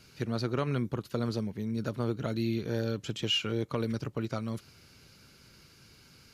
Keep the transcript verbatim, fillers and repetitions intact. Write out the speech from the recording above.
Firma z ogromnym portfelem zamówień. Niedawno wygrali e, przecież kolej metropolitalną.